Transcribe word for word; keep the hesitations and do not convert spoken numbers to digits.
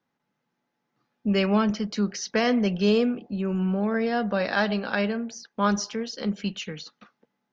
They wanted to expand the game Umoria by adding items, monsters, and features.